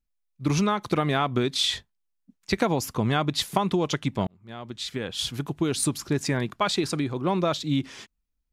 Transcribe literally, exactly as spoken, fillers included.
drużyna, która miała być ciekawostką, miała być fan to watch ekipą, miała być, wiesz, wykupujesz subskrypcję na League Passie i sobie ich oglądasz i